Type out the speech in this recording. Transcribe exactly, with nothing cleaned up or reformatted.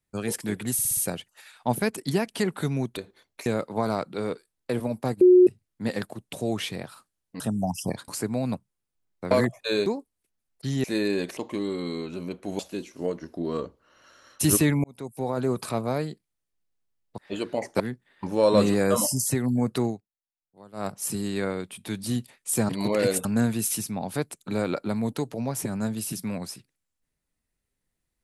Le risque de glissage. En fait, il y a quelques moutes que, voilà, euh, elles vont pas glisser, mais elles coûtent trop cher, extrêmement cher. Forcément, non. T'as Ah, vu? c'est Moto, qui- c'est quelque chose que je vais pouvoir acheter, tu vois, du coup. euh, Si je, c'est une moto pour aller au travail, et je pense t'as pas. vu? Voilà, Mais euh, justement. si c'est une moto, voilà, c'est, euh, tu te dis, c'est un coût Ouais. extra, un investissement. En fait, la, la, la moto, pour moi, c'est un investissement aussi.